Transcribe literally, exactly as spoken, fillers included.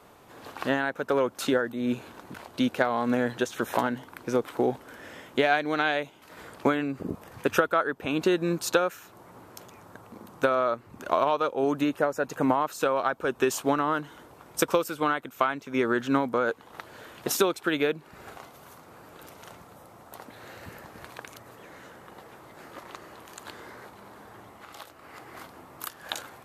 And I put the little T R D decal on there just for fun, because it looks cool. Yeah, and when I, when the truck got repainted and stuff, the all the old decals had to come off, so I put this one on. It's the closest one I could find to the original, but it still looks pretty good.